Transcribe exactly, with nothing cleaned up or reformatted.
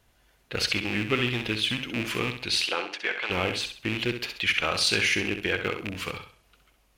Das gegenüberliegende Südufer des Landwehrkanals bildet die Straße Schöneberger Ufer.